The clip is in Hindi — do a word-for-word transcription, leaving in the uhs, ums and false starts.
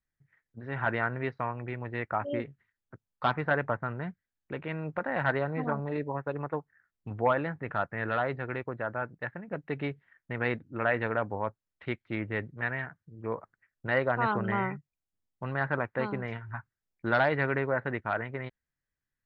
जैसे हरियाणवी सॉन्ग भी मुझे काफ़ी काफ़ी सारे पसंद हैं। लेकिन पता है हरियाणवी हाँ। सॉन्ग में भी बहुत सारी मतलब वॉयलेंस दिखाते हैं, लड़ाई झगड़े को ज़्यादा ऐसा नहीं करते कि नहीं भाई लड़ाई झगड़ा बहुत ठीक चीज़ है। मैंने जो नए गाने हाँ। सुने हाँ। हैं उनमें ऐसा लगता है कि हाँ। नहीं, हाँ, लड़ाई झगड़े को ऐसा दिखा रहे हैं कि नहीं